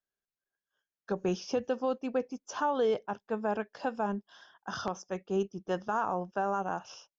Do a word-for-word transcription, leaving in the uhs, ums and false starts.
Gobeithio dy fod di wedi talu ar gyfer y cyfan achos fe gei di dy ddal fel arall.